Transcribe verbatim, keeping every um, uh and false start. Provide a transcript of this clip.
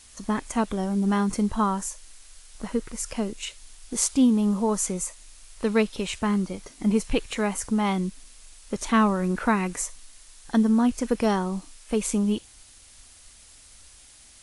For that tableau in the mountain pass, the hopeless coach, the steaming horses, the rakish bandit and his picturesque men, the towering crags, and the might of a girl facing the